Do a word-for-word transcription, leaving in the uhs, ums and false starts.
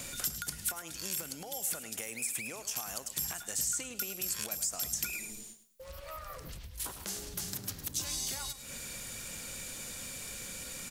Find even more fun and games for your child at the C B B S website. Check out